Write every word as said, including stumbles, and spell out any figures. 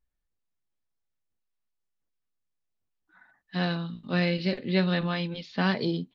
Euh, ouais, j'ai j'ai vraiment aimé ça et